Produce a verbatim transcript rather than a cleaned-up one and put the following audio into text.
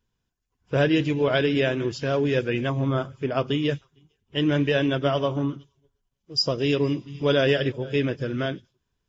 فهل يجب علي أن أساوي بينهما في العطية، علما بأن بعضهم صغير ولا يعرف قيمة المال؟